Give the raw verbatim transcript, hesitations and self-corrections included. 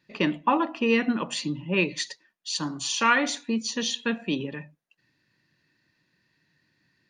Er kin alle kearen op syn heechst sa'n seis fytsers ferfiere.